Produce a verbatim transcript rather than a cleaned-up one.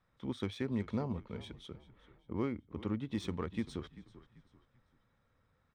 Что совсем не к нам относится. Вы потрудитесь обратиться в